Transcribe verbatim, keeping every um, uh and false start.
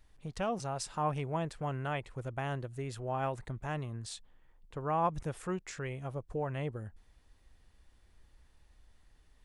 He tells us how he went one night with a band of these wild companions to rob the fruit tree of a poor neighbor.